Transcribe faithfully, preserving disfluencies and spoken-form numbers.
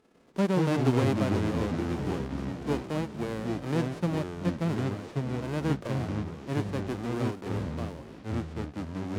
Plato led the way by the road to a point where, amid somewhat thick underbrush, another path intersected the road they were following.